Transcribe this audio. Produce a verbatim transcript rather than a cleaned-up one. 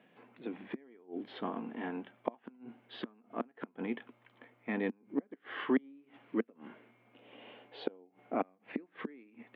It's a very old song and often sung unaccompanied and in rather free rhythm. So uh, feel free